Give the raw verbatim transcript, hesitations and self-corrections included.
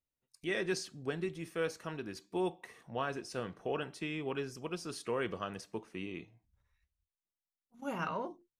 Yeah, just when did you first come to this book? Why is it so important to you? What is what is the story behind this book for you? Well,